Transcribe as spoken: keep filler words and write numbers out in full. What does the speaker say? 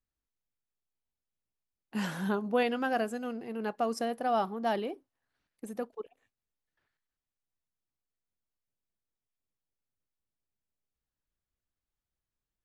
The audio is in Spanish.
Bueno, me agarras en un, en una pausa de trabajo, dale. ¿Qué se te ocurre?